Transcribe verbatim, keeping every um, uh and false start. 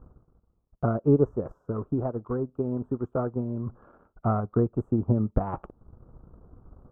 uh, eight assists. So he had a great game, superstar game. Uh, great to see him back.